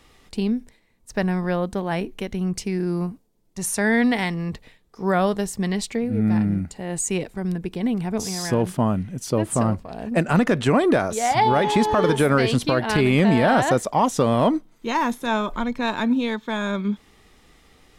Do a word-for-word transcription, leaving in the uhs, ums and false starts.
team. It's been a real delight getting to discern and grow this ministry. We've mm. gotten to see it from the beginning, haven't we? Around? So fun. It's so it's fun. so fun. And Annika joined us, yes! right? She's part of the Generation Thank Spark you, team. Annika. Yes, that's awesome. Yeah, so Annika, I'm here from